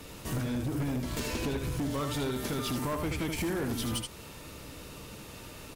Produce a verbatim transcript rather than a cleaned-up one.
and, and get a few bugs, uh, some crawfish next year and some